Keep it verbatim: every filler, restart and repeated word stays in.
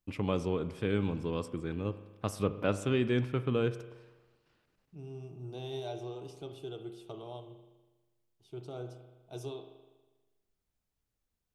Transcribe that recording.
schon mal so in Filmen und sowas gesehen hast. Hast du da bessere Ideen für vielleicht? Mm, Nee, also ich glaube, ich wäre da wirklich verloren. Ich würde halt, also